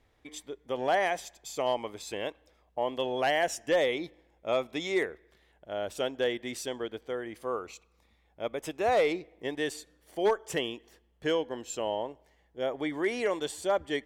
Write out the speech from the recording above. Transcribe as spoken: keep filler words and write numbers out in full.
It's the, the last Psalm of Ascent on the last day of the year, uh, Sunday, December the thirty-first. Uh, but today, in this fourteenth Pilgrim Song, uh, we read on the subject